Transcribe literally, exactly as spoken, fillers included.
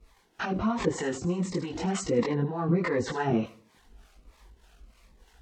Hypothesis needs to be tested in a more rigorous way.